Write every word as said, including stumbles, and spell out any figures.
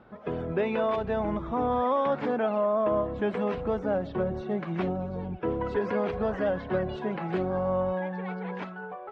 به یاد اون خاطره ها، چه زود گذشت بچگیام، چه زود گذشت بچگیام.